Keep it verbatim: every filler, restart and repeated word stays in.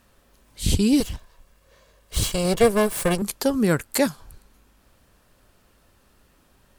Kyr. Kyret var flink til å mjølke.